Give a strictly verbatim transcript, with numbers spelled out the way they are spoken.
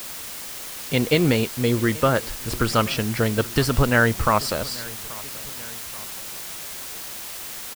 An inmate may rebut this presumption during the disciplinary process.